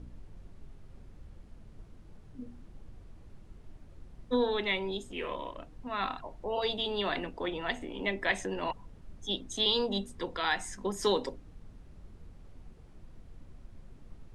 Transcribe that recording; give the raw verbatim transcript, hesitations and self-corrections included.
そうなんですよ。まあ、思い出には残りますね。なんかその、ち遅延率とかすごそうと